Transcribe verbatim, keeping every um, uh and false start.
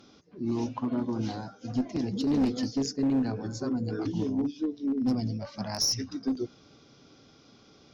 nuko babona igitero kinini kigizwe n'ingabo z'abanyamaguru n'abanyamafarasi